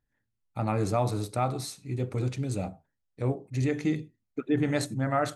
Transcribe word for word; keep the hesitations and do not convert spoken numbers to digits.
analisar os resultados e depois otimizar. Eu diria que, inclusive, minha, minha maior